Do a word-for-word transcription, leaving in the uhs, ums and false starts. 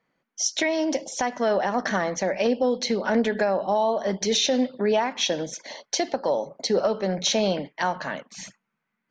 Strained cycloalkynes are able to undergo all addition reactions typical to open-chain alkynes.